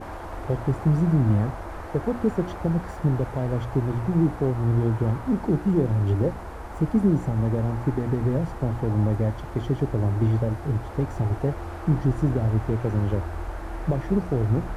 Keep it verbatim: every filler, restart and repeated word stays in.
Podcast'imizi dinleyen ve podcast açıklama kısmında paylaştığımız Google formunu dolduran ilk otuz öğrencide sekiz Nisan'da Garanti B B V A sponsorluğunda gerçekleşecek olan Dijital Edtech Summit'e ücretsiz davetiye kazanacak. Başvuru formu